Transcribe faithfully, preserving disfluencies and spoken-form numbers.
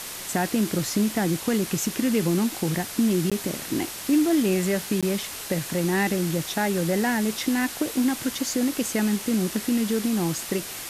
piazzate in prossimità di quelle che si credevano ancora nevi eterne. In Vallese, a Fies, per frenare il ghiacciaio dell'Aletsch, nacque una processione che si è mantenuta fino ai giorni nostri